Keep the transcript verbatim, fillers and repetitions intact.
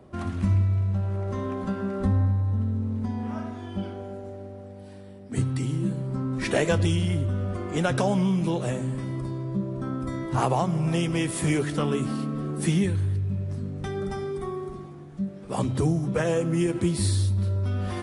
Mit dir steig ich in a Gondel ein, aber wann ich mich fürchterlich fürcht, wann du bei mir bist,